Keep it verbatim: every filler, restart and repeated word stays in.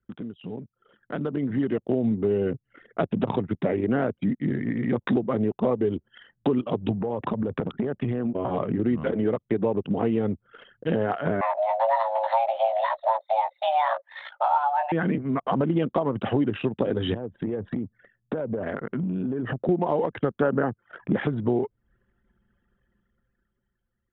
التلمسون أن بن غفير يقوم بالتدخل في التعيينات، يطلب أن يقابل كل الضباط قبل ترقيتهم، ويريد أن يرقي ضابط معين يعني عمليا قام بتحويل الشرطة إلى جهاز سياسي تابع للحكومة أو أكثر تابع لحزبه.